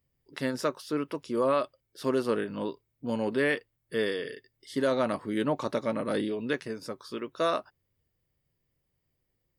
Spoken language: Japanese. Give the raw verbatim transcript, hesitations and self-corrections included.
検索するときは、それぞれのもので、えー、ひらがな冬のカタカナライオンで検索するか、